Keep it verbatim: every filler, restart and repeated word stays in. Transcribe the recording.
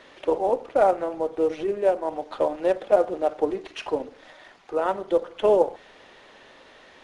to opravdano doživljavamo kao nepravdu na političkom planu, dok to